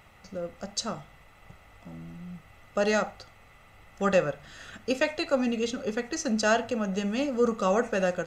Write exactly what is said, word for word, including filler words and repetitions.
मतलब अच्छा, पर्याप्त, what ever. Effective communication, effective संचार के मध्य में वो रुकावट पैदा कर